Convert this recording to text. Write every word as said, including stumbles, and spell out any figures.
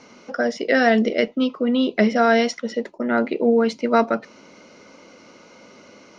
tagasi öeldi, et niikuinii ei saa eestlased kunagi uuesti vabaks.